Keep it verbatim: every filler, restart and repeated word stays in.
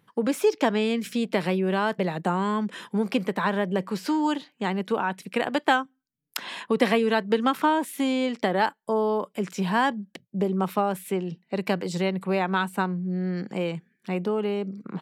وبصير كمان في تغيرات بالعظام، وممكن تتعرض لكسور يعني توقع تفك رقبتها، وتغيرات بالمفاصل، ترقق، التهاب بالمفاصل، ركب إجرين كويع معصم. ايه هيدول